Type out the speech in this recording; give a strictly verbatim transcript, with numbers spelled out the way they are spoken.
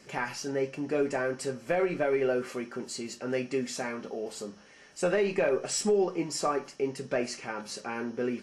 cast, and they can go down to very, very low frequencies, and they do sound awesome. So there you go, a small insight into bass cabs, and believe